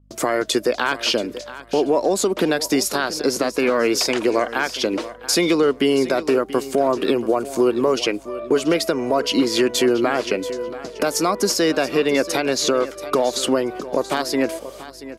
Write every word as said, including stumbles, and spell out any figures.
prior to the action. But what also connects these tasks is that they are a singular action, singular being that they are performed in one fluid motion, which makes them much easier to imagine. That's not to say that hitting a tennis serve, golf swing, or passing it